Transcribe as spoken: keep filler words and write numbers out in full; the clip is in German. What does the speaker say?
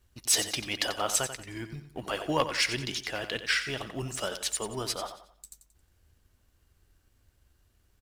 Zentimeter Wasser genügen, um bei hoher Geschwindigkeit einen schweren Unfall zu verursachen.